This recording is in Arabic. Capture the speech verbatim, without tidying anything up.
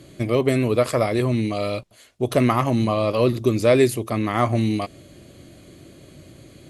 روبن ودخل عليهم آه، وكان معاهم آه، راؤول جونزاليز، وكان معاهم